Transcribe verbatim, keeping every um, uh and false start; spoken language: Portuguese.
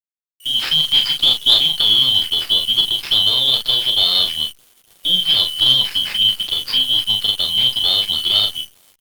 Um jovem dedica quarenta anos da sua vida profissional à causa da asma. Houve avanços significativos no tratamento da asma grave.